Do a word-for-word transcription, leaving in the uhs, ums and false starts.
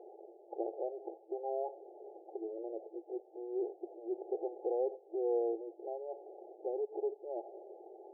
Ten postinu, který je nesmyslný, že se ten projekt, nicméně tady skutečně